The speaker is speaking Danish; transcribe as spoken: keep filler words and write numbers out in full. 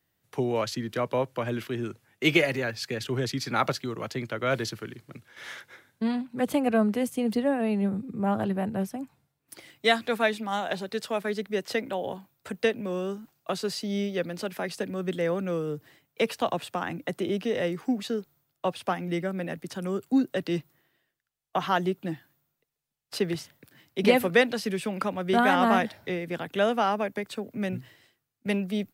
på at sige dit job op og have lidt frihed. Ikke at jeg skal stå her og sige til en arbejdsgiver, du har tænkt dig at gøre det selvfølgelig. Men... Mm. Hvad tænker du om det, Stine? Det er jo egentlig meget relevant også, ikke? Ja, det var faktisk meget, altså det tror jeg faktisk ikke, vi har tænkt over på den måde, og så sige, jamen så er det faktisk den måde, vi laver noget ekstra opsparing, at det ikke er i huset, opsparing ligger, men at vi tager noget ud af det, og har liggende til hvis ikke jeg forventer, at situationen kommer, vi ikke vil arbejde, øh, vi er ret glade for at arbejde begge to, men, mm. men vi